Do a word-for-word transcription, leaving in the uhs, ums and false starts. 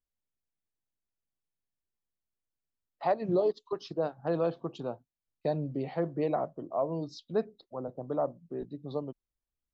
هل اللايف كوتش ده هل اللايف كوتش ده كان بيحب يلعب بالارنولد سبليت، ولا كان بيلعب بيديك نظام؟